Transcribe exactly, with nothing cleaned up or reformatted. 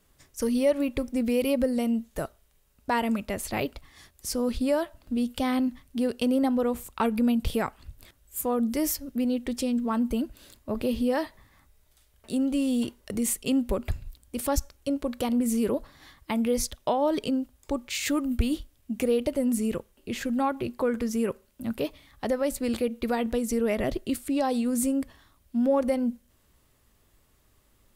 So here we took the variable length parameters, right? So here we can give any number of argument here. For this we need to change one thing. Okay, here in the this input, the first input can be zero and rest all input should be greater than zero. It should not equal to zero. Okay, otherwise we'll get divided by zero error if we are using more than